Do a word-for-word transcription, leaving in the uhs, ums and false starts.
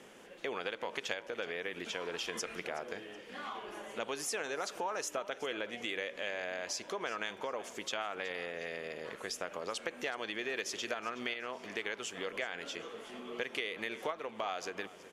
e una delle poche certe ad avere il liceo delle scienze applicate. La posizione della scuola è stata quella di dire eh, siccome non è ancora ufficiale questa cosa, aspettiamo di vedere se ci danno almeno il decreto sugli organici, perché nel quadro base del